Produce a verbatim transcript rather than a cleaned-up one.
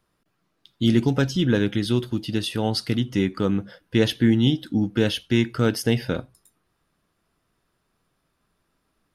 Il est compatible avec les autres outils d'assurance qualité comme PHP Unit ou P H P CodeSnifer.